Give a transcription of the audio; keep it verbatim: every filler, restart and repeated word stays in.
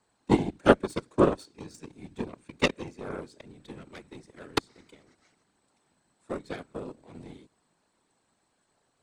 The purpose, of course, is that you do not forget these errors and you do not make these errors again. For example, on the